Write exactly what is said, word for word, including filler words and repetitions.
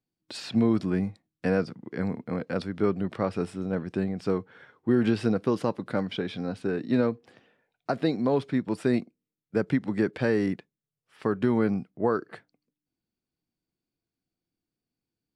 smoothly, and as and as we build new processes and everything. And so we were just in a philosophical conversation. And I said, you know, I think most people think that people get paid for doing work.